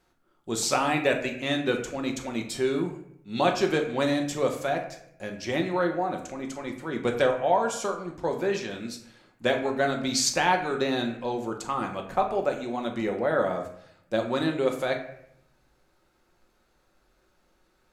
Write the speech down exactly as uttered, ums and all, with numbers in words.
was signed at the end of twenty twenty-two. Much of it went into effect on January first of twenty twenty-three, but there are certain provisions that were going to be staggered in over time. A couple that you want to be aware of that went into effect